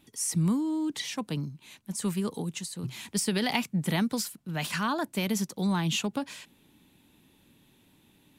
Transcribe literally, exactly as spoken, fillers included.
smooth shopping. Met zoveel ootjes. Zo. Dus ze willen echt drempels weghalen tijdens het online shoppen.